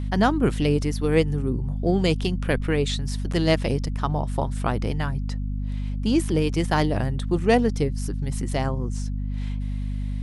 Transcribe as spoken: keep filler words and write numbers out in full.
A number of ladies were in the room, all making preparations for the levee to come off on Friday night. These ladies, I learned, were relatives of Missus L's.